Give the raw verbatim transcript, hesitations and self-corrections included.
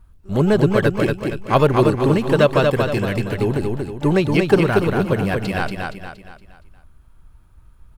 முன்னது படத்தில் அவர் ஒரு துணை கதாபாத்திரத்தில் நடித்ததோடு துணை இயக்குநராகவும் பணியாற்றினார்.